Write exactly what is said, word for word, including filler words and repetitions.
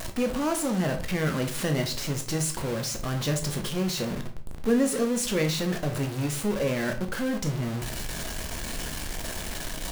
The apostle had apparently finished his discourse on justification when this illustration of the youthful heir occurred to him.